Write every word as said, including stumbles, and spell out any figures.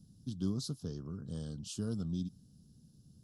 do us a favor and share the media